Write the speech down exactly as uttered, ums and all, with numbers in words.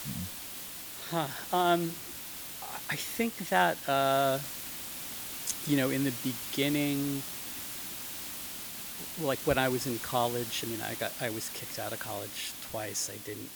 Huh. Um, I think that, uh, you know, in the beginning, like when I was in college, I mean, I got I was kicked out of college twice. I didn't